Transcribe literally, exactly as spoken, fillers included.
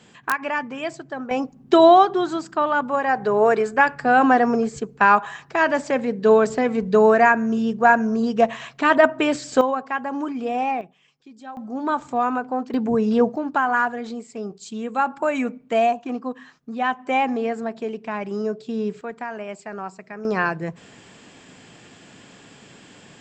Agradeço também todos os colaboradores da Câmara Municipal, cada servidor, servidora, amigo, amiga, cada pessoa, cada mulher que de alguma forma contribuiu com palavras de incentivo, apoio técnico e até mesmo aquele carinho que fortalece a nossa caminhada.